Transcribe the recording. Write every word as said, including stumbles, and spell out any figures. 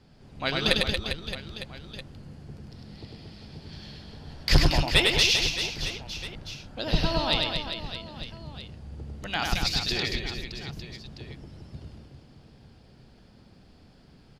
Come on, bitch! Where the hell are you? We're not things to do.